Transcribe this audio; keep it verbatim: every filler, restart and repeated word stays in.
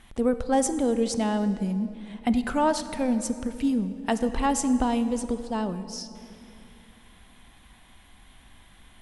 There were pleasant odors now and then, and he crossed currents of perfume as though passing by invisible flowers.